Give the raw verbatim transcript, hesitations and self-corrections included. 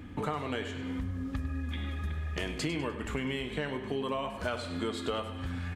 Combination. And teamwork between me and Cameron, we pulled it off. Had some good stuff.